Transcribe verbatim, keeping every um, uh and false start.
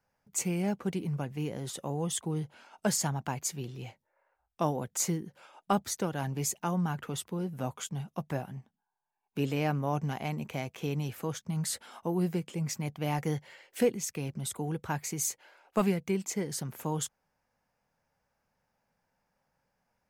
tærer på de involveredes overskud og samarbejdsvilje. Over tid opstår der en vis afmagt hos både voksne og børn. Vi lærer Morten og Annika at kende i forsknings- og udviklingsnetværket Fællesskabende Skolepraksis, hvor vi har deltaget som forskere